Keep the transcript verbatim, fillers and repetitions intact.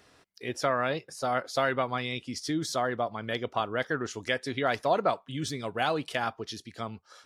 It's all right. Sorry, sorry about my Yankees too. Sorry about my Megapod record, which we'll get to here. I thought about using a rally cap, which has become